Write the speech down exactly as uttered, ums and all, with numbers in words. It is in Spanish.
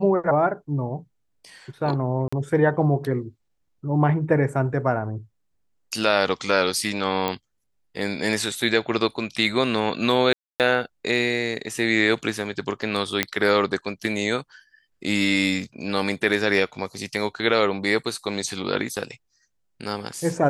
¿Cómo grabar? No. O sea, O- no, no sería como que el- lo más interesante para mí. claro, claro, sí, no, en, en eso estoy de acuerdo contigo. No, no veía eh, ese video precisamente porque no soy creador de contenido y no me interesaría como que si tengo que grabar un video, pues con mi celular y sale, nada más.